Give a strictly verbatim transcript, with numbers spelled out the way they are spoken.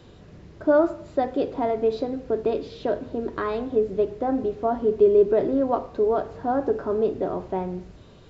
closed circuit television footage showed him eyeing his victim before he deliberately walked towards her to commit the offence